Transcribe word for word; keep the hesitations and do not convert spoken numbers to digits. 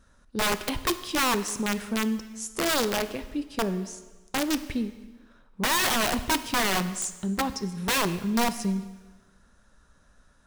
Like Epicurus, my friend, still like Epicurus. I repeat, where are Epicureans? And that is very amusing.